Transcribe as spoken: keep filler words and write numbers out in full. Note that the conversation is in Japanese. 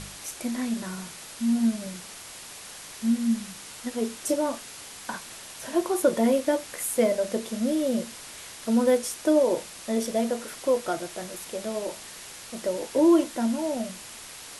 してないな。うんうんなんか一番あそれこそ大学生の時に友達と、私大学福岡だったんですけど、えっと、大分の